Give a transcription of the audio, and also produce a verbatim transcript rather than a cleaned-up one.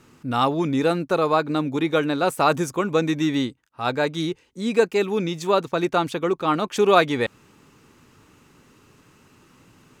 ನಾವು ನಿರಂತರವಾಗ್ ನಮ್ ಗುರಿಗಳ್ನೆಲ್ಲ ಸಾಧಿಸ್ಕೊಂಡ್ ಬಂದಿದೀವಿ, ಹಾಗಾಗಿ ಈಗ ಕೆಲ್ವು ನಿಜ್ವಾದ್ ಫಲಿತಾಂಶಗಳು ಕಾಣೋಕ್ ಶುರು ಆಗಿವೆ.